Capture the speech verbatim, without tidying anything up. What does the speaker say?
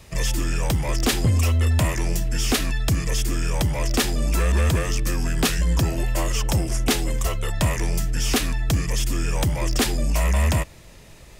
I stay on my toes, I don't be slipping, I stay on my toes. Raspberry mango, ice cold flow, I don't be slipping, I stay on my toes.